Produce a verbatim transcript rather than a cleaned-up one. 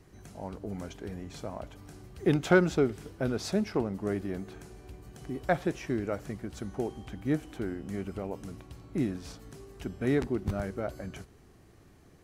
on almost any site. In terms of an essential ingredient, the attitude I think it's important to give to new development is to be a good neighbour and to